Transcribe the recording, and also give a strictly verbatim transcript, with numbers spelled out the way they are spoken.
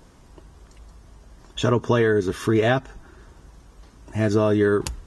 Shuttle Player is a free app. It has all your